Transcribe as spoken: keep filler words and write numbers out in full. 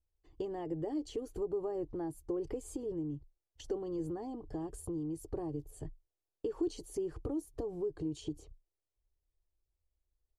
Иногда чувства бывают настолько сильными, что мы не знаем, как с ними справиться, и хочется их просто выключить.